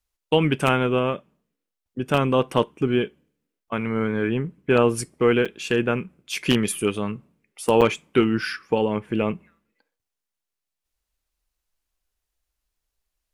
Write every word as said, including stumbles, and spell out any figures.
Son bir tane daha bir tane daha tatlı bir anime önereyim. Birazcık böyle şeyden çıkayım istiyorsan. Savaş, dövüş falan filan.